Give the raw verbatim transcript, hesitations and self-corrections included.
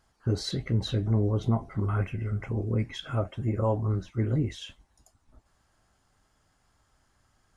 The second single was not promoted until weeks after the album's release.